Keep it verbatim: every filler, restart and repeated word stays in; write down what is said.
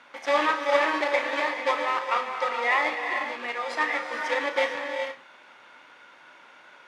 personas fueron detenidas por las autoridades en numerosas ejecuciones de